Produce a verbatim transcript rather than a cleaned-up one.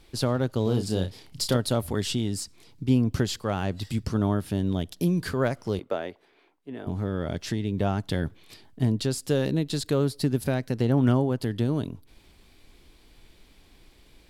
This article is, uh, it starts off where she is being prescribed buprenorphine, like, incorrectly by, you know, her uh, treating doctor. And just, uh, and it just goes to the fact that they don't know what they're doing.